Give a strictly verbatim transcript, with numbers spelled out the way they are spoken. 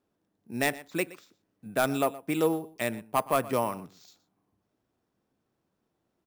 Netflix, Dunlop Pillow and Papa John's.